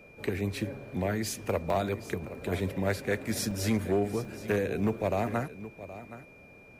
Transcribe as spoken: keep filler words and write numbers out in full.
que a gente mais trabalha, que a gente mais quer que se desenvolva é, no Paraná. No Paraná.